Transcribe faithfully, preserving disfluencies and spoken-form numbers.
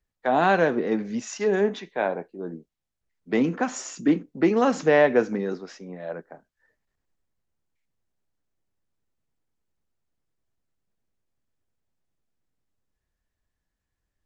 Cara, é viciante, cara, aquilo ali. Bem, cas- bem, bem Las Vegas mesmo, assim, era, cara.